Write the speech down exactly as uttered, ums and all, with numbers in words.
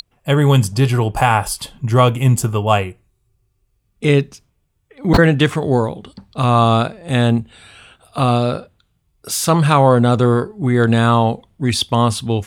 everyone's digital past drug into the light. It, we're in a different world. Uh, and uh, somehow or another, we are now responsible